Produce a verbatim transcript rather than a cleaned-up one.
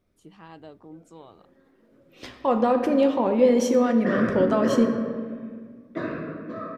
其他的工作了。好的，祝你好运，希望你能投到心。